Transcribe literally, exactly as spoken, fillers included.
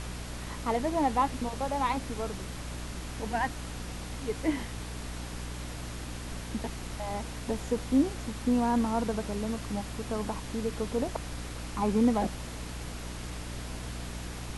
على فكره انا بعت الموضوع ده معاكي برضو، وبعت كتير. آه، بس شفتيني شفتيني وانا النهارده بكلمك ومبسوطه وبحكي لك وكده. عايزين نبقى